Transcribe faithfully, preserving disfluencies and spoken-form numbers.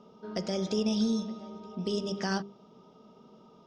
बदलते नहीं बेनकाब